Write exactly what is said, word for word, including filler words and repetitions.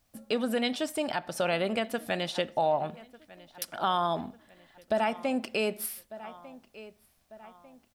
It was an interesting episode. I didn't get to finish it all. Um, but I think it's, but I think it's, but I think